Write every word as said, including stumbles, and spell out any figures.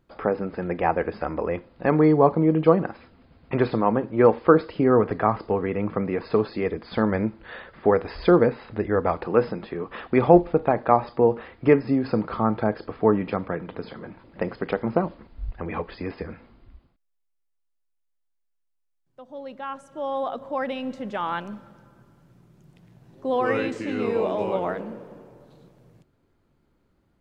presence in the gathered assembly, and we welcome you to join us. In just a moment, you'll first hear with the gospel reading from the associated sermon for the service that you're about to listen to. We hope that that gospel gives you some context before you jump right into the sermon. Thanks for checking us out, and we hope to see you soon. The Holy Gospel according to John. Glory, Glory to you, O Lord. Lord.